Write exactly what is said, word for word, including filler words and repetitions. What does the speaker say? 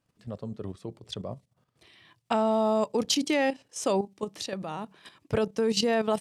na tom trhu jsou potřeba? Uh, určitě jsou potřeba, protože vlastně